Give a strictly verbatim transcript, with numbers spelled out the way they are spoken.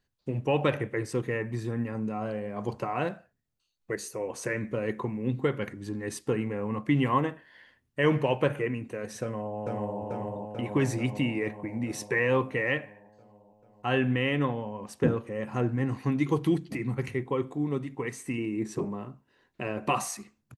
Un po' perché penso che bisogna andare a votare, questo sempre e comunque perché bisogna esprimere un'opinione, e un po' perché mi interessano i quesiti e quindi spero che almeno, spero che almeno, non dico tutti, ma che qualcuno di questi, insomma, eh, passi.